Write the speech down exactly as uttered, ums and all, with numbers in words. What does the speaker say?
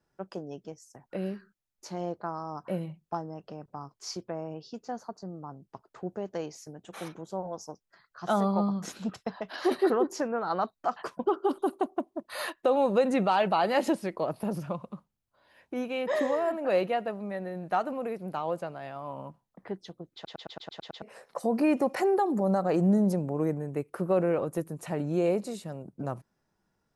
그렇게 얘기했어요. 에? 제가 에. 만약에 막 집에 희재 사진만 막 도배돼 있으면 조금 무서워서 갔을 것 어, 같은데 그렇지는 않았다고. 너무 왠지 말 많이 하셨을 것 같아서. 이게 좋아하는 거 얘기하다 보면은 나도 모르게 좀 나오잖아요. 그쵸, 그쵸. 거기도 팬덤 문화가 있는지 모르겠는데, 그거를 어쨌든 잘 이해해 주셨나